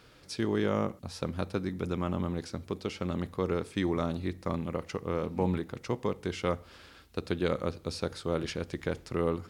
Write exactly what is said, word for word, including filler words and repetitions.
akciója, azt hiszem hetedikben, de már nem emlékszem pontosan, amikor fiú-lány hittanra bomlik a csoport, és a, tehát, hogy a, a, a szexuális etikettről